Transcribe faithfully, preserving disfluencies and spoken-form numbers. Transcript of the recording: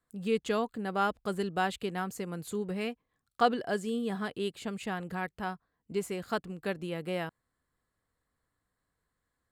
یہ چوک نواب قزلباش کے نام سے منسوب ہے قبل ازیں یہاں ایک شمشان گھاٹ تھا جسے ختم کر دیا گیا ۔